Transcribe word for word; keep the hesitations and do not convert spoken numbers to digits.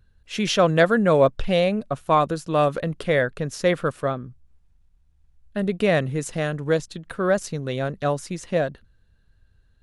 She shall never know a pang a father's love and care can save her from. And again his hand rested caressingly on Elsie's head.